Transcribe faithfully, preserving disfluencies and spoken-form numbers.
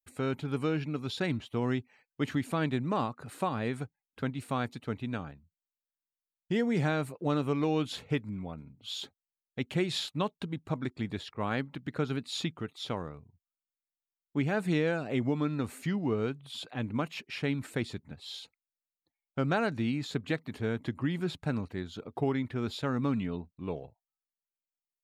refer to the version of the same story which we find in Mark five, twenty-five to twenty-nine. Here we have one of the Lord's hidden ones, a case not to be publicly described because of its secret sorrow. We have here a woman of few words and much shamefacedness. Her malady subjected her to grievous penalties according to the ceremonial law.